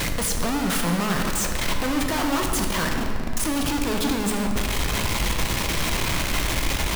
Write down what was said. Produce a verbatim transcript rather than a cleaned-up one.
It's only four miles, and we've got lots of time, so we can take it easy.